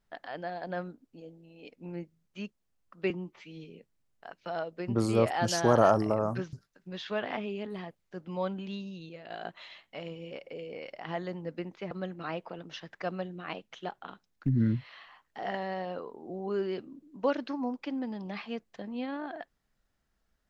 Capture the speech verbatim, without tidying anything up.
انا انا يعني مديك بنتي، فبنتي بالظبط، مش ورقة انا الا. بز... مش ورقة هي اللي هتضمن لي آه، آه، آه، هل ان بنتي هتكمل معاك ولا مش هتكمل معاك، لا. مم. آه، وبرضو ممكن من الناحية التانية